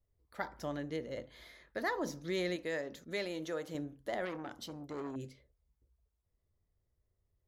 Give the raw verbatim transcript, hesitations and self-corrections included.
cracked on and did it. But that was really good. Really enjoyed him very much indeed.